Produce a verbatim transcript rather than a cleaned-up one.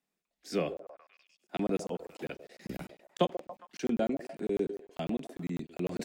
So, haben wir das auch geklärt. Ja. Top, schönen Dank, äh, Raimund, für die Erläuterung.